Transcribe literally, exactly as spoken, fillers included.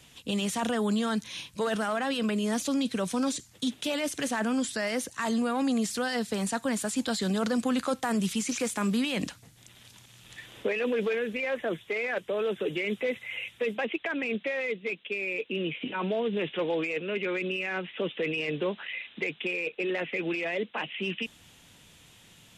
en esa reunión. Gobernadora, bienvenida a estos micrófonos. ¿Y qué le expresaron ustedes al nuevo ministro de Defensa con esta situación de orden público tan difícil que están viviendo? Bueno, muy buenos días a usted, a todos los oyentes. Pues básicamente desde que iniciamos nuestro gobierno yo venía sosteniendo de que en la seguridad del Pacífico